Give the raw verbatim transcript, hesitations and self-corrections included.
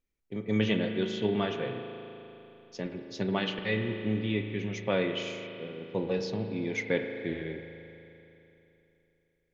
im- imagina, eu sou o mais velho. Sendo, sendo o mais velho, um dia que os meus pais eh, faleçam, e eu espero que